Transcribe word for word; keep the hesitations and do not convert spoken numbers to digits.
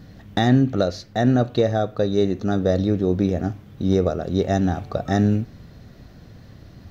N plus N, अब क्या है आपका ये जितना वैल्यू जो भी है ना ये वाला, ये एन है आपका, एन